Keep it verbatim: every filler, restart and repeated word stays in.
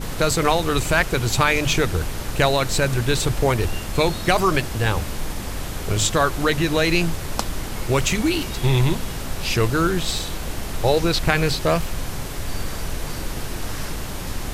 Doesn't alter the fact that it's high in sugar. Kellogg said they're disappointed. Vote government now. Going to start regulating what you eat. Mm-hmm. Sugars, all this kind of stuff.